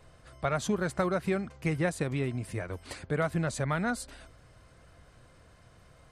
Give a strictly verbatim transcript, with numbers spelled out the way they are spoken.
para su restauración, que ya se había iniciado. Pero hace unas semanas